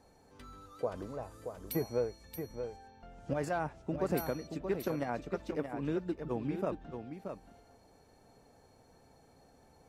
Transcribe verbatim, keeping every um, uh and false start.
Quả đúng là quả đúng tuyệt vời, tuyệt vời. Ngoài ra cũng Ngoài có thể cắm điện trực tiếp trong nhà cho các chị em phụ nữ đựng đồ mỹ phẩm, đồ mỹ phẩm.